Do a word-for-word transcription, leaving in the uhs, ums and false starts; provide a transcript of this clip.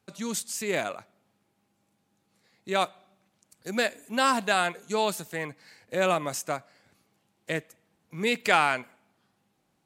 just siellä. Ja me nähdään Joosefin elämästä, että mikään